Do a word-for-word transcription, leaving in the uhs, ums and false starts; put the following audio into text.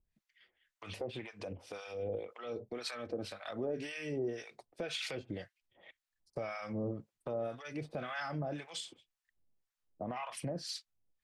كنت فاشل جدا في أولى أولى ثانوي وتانية ثانوي. أبويا جه، كنت فاشل فاشل يعني. ف- فأبويا جه في ثانوية عامة قال لي بص، أنا أعرف ناس